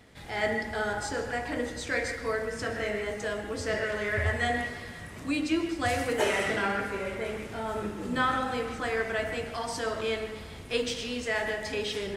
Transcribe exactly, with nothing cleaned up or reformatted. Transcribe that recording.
And uh, so that kind of strikes a chord with something that um, was said earlier. And then we do play with the iconography, I think, um, not only in Player, but I think also in H G's adaptation